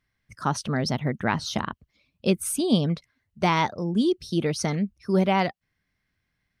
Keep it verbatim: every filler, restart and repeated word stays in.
customers at her dress shop. It seemed that Lee Peterson, who had had